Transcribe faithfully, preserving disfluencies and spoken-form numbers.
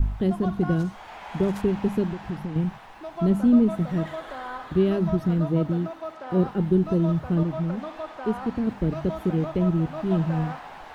कैसर फिदा, डॉक्टर तसद्दुक हुसैन, नसीम सहर, रियाज हुसैन जैदी और अब्दुल करीम खालिद ने इस किताब पर तबसरे तहरीर किए हैं।